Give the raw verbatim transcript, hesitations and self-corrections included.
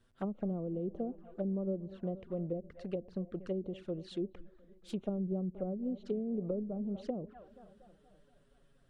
Half an hour later, when Mother de Smet went back to get some potatoes for the soup, she found Jan proudly steering the boat by himself.